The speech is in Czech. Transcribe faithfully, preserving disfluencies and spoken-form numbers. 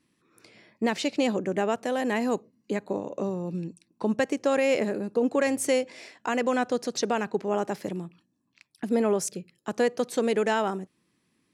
na všechny jeho dodavatele, na jeho jako um, kompetitory, konkurenci, anebo na to, co třeba nakupovala ta firma v minulosti. A to je to, co my dodáváme.